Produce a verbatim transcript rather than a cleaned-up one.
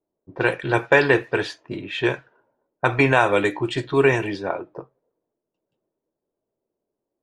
Mentre la pelle prestige abbinava le cuciture in risalto.